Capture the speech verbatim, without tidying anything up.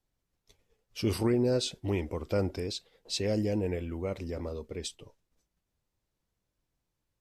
Sus ruinas, muy importantes, se hallan en el lugar llamado Presto.